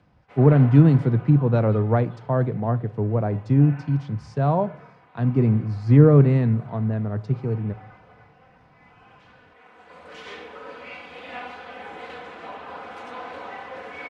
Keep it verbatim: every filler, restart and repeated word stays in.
For what I'm doing for the people that are the right target market for what I do, teach, and sell, I'm getting zeroed in on them and articulating them.